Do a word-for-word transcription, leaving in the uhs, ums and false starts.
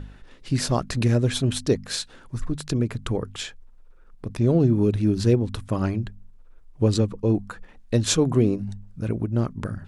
He sought to gather some sticks with which to make a torch, but the only wood he was able to find was of oak, and so green that it would not burn.